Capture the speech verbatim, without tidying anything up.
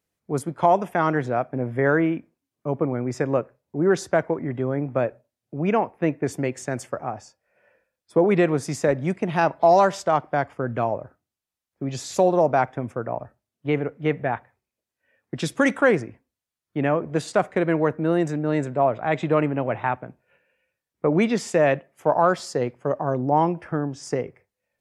was we called the founders up in a very open way. We said, look, we respect what you're doing, but we don't think this makes sense for us. So what we did was he said, you can have all our stock back for a dollar. So we just sold it all back to him for a dollar. Gave it, gave it back, which is pretty crazy. You know, this stuff could have been worth millions and millions of dollars. I actually don't even know what happened. But we just said, for our sake, for our long-term sake,